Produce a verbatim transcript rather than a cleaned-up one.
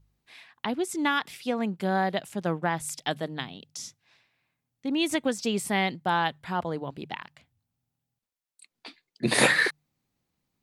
I was not feeling good for the rest of the night. The music was decent, but probably won't be back.